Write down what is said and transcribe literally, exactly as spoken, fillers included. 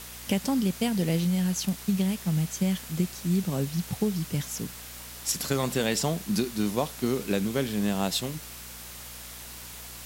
Qu'attendent les pères de la génération Y en matière d'équilibre vie pro, vie perso ? C'est très intéressant de, de voir que la nouvelle génération